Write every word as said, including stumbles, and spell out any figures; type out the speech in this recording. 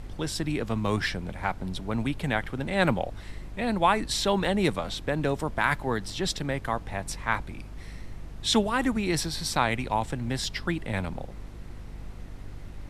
multiplicity of emotion that happens when we connect with an animal, and why so many of us bend over backwards just to make our pets happy. So why do we as a society often mistreat animals?